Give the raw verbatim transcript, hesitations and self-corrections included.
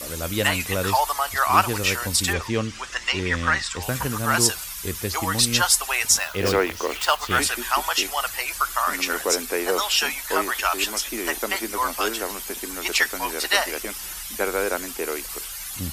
de la vía Nanclares, experiencias de reconciliación, eh, están generando eh, testimonios heroicos. Sí, sí, sí, sí. Número cuarenta y dos. Hoy hemos sido y estamos siendo conocedores de algunos testimonios de personas de reconciliación verdaderamente heroicos.